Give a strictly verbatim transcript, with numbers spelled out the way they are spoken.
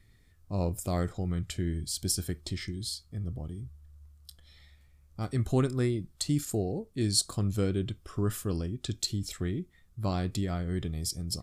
of thyroid hormone to specific tissues in the body. Uh, importantly, T four is converted peripherally to T three via deiodinase enzyme.